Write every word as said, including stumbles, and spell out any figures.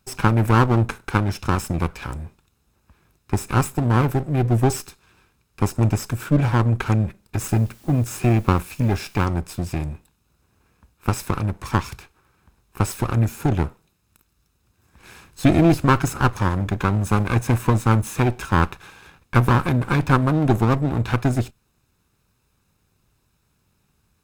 Keine Werbung, keine Straßenlaternen. Das erste Mal wird mir bewusst, dass man das Gefühl haben kann, es sind unzählbar viele Sterne zu sehen. Was für eine Pracht, was für eine Fülle. So ähnlich mag es Abraham gegangen sein, als er vor sein Zelt trat. Er war ein alter Mann geworden und hatte sich